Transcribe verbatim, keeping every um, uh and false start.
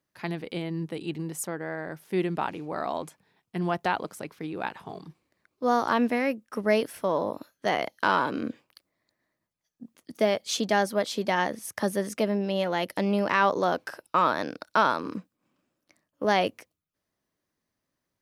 kind of in the eating disorder, food and body world and what that looks like for you at home. Well, I'm very grateful that um, that she does what she does because it's given me, like, a new outlook on, um, like,